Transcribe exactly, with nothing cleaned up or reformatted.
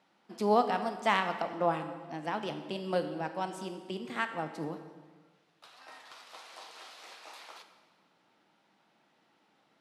Chúa, cảm ơn cha và cộng đoàn giáo điểm Tin Mừng, và con xin tín thác vào Chúa.